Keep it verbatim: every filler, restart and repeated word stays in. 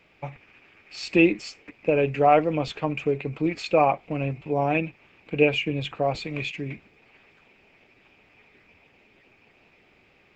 states that a driver must come to a complete stop when a blind pedestrian is crossing a street.